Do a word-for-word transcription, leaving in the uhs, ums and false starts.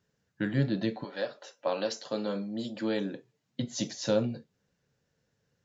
Le lieu de découverte, par l'astronome Miguel Itzigson,